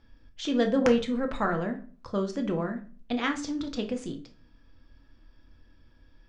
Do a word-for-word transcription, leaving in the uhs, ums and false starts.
She led the way to her parlor, closed the door, and asked him to take a seat.